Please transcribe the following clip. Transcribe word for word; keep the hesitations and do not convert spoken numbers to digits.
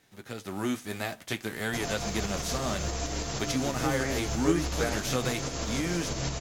because the roof in that particular area doesn't get enough sun, but you want to hire a roof cleaner, so they use